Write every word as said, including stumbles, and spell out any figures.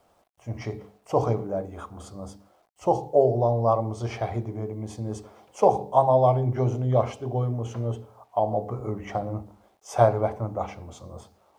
Çünki çox evlər yıxmısınız, çox oğlanlarımızı şəhid vermişsiniz, çox anaların gözünü yaşlı qoymuşsunuz, amma bu ölkənin sərvətini daşımısınız.